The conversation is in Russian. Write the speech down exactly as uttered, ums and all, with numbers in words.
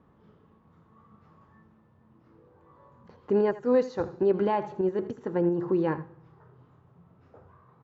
Ты меня слышал? Не блядь, не записывай нихуя.